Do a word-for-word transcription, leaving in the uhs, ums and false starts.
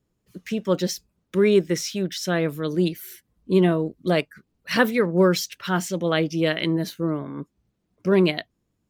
people just breathe this huge sigh of relief, you know, like have your worst possible idea in this room, bring it.